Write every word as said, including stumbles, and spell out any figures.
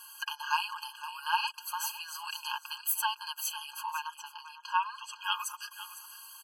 ein High- und ein Lowlight, was wir so in der Adventszeit, in der bisherigen Vorweihnachtszeit erlebt haben. So zum Jahresabschluss.